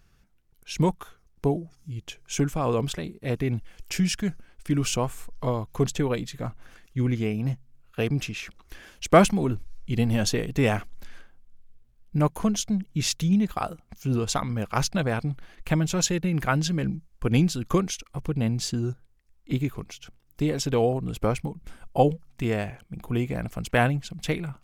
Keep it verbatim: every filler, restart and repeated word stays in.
Smuk bog i et sølvfarvet omslag af den tyske filosof og kunstteoretiker Juliane Rebentisch. Spørgsmålet i den her serie, det er: når kunsten i stigende grad flyder sammen med resten af verden, kan man så sætte en grænse mellem på den ene side kunst og på den anden side ikke kunst? Det er altså det overordnede spørgsmål, og det er min kollega Anna von Sperling, som taler